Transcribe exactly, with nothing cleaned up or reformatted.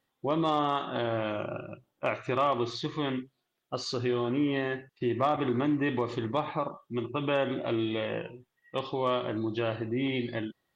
وما اعتراض السفن الصهيونية في باب المندب وفي البحر من قبل الأخوة المجاهدين